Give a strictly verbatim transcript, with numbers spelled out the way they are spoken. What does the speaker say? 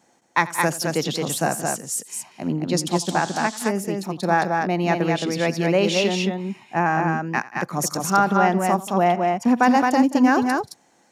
access to digital services. I mean, we just talked about taxes, we talked about many other issues, regulation, um, the cost of hardware and software. So have I left anything out?